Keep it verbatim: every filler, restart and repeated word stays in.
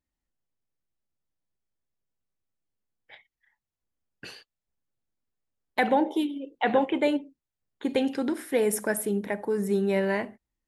É bom que é bom que tem que tem tudo fresco assim para cozinha, né?